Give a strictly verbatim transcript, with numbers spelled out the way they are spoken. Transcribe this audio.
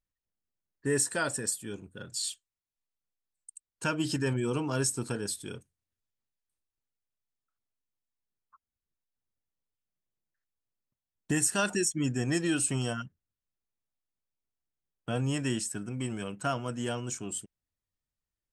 Descartes diyorum kardeşim. Tabii ki demiyorum. Aristoteles diyorum. Descartes miydi? Ne diyorsun ya? Ben niye değiştirdim bilmiyorum. Tamam hadi yanlış olsun.